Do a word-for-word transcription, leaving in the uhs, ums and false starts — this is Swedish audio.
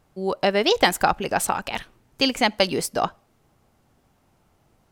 över vetenskapliga saker. Till exempel just då